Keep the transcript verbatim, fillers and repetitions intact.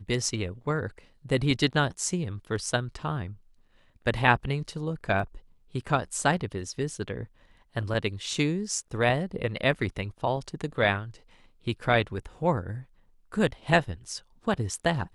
busy at work that he did not see him for some time, but happening to look up, he caught sight of his visitor, and letting shoes, thread, and everything fall to the ground, he cried with horror, "Good heavens, what is that?"